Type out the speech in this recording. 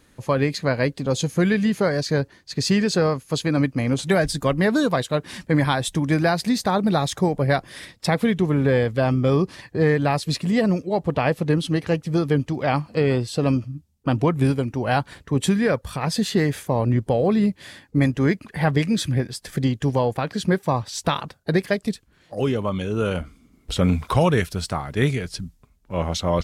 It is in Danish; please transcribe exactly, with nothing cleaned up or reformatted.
for at det ikke skal være rigtigt. Og selvfølgelig lige før jeg skal, skal sige det, så forsvinder mit manus, så det er altid godt. Men jeg ved jo faktisk godt, hvem jeg har i studiet. Lad os lige starte med Lars Kaaber her. Tak fordi du vil øh, være med. Øh, Lars, vi skal lige have nogle ord på dig for dem, som ikke rigtig ved, hvem du er, øh, selvom man burde vide, hvem du er. Du er tidligere pressechef for Nye Borgerlige, men du er ikke her hvilken som helst, fordi du var jo faktisk med fra start. Er det ikke rigtigt? Og jeg var med øh, sådan kort efter start, ikke? Og har så